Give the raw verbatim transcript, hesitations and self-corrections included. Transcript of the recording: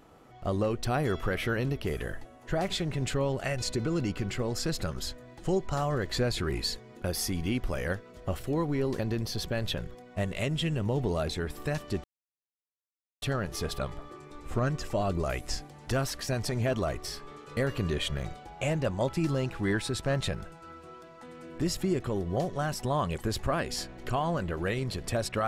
a low tire pressure indicator, traction control and stability control systems, full power accessories, a C D player, a four-wheel end-in suspension, an engine immobilizer theft deterrent system, front fog lights, dusk sensing headlights, air conditioning, and a multi-link rear suspension. This vehicle won't last long at this price. Call and arrange a test drive.